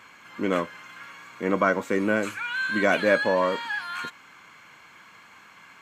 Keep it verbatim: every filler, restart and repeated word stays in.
You know, ain't nobody gonna say nothing. We got that part.